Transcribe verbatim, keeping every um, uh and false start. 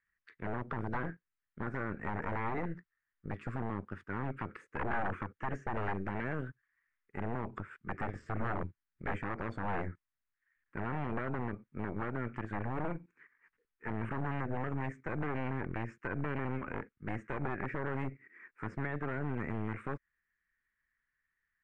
الموقف ده مثلا العين بتشوف الموقف تمام، فبتستقبله فبترسل للدماغ الموقف، بترسله له بإشارات عصبية تمام. وبعد ما بعد ما بترسله له المفروض إن الدماغ بيستقبل بيستقبل بيستقبل الإشارة دي. فسمعت بقى إن إن الفصل